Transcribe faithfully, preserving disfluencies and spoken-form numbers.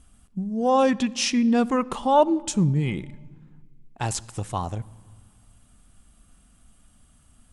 "Why did she never come to me?" asked the father.